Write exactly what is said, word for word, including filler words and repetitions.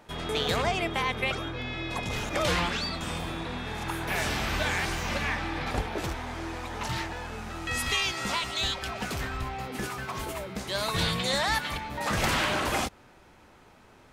See you later, Patrick. Spin technique. Going up.